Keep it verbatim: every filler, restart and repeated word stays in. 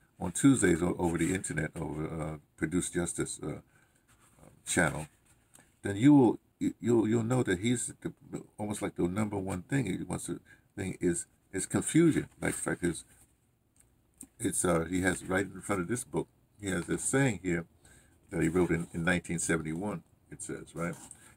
on Tuesdays over the internet, over uh, Produce Justice uh, channel, then you will you'll you'll know that he's the, almost like the number one thing he wants to thing is is confusion. Like like his it's uh he has right in front of this book, he has this saying here that he wrote in, in nineteen seventy-one. It says, right,